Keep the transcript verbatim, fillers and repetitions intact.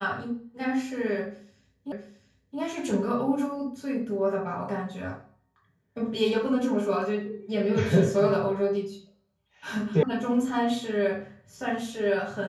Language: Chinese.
啊，应该是应该是整个欧洲最多的吧，我感觉。也也不能这么说，就也没有指所有的欧洲地区。对，那中餐是算是很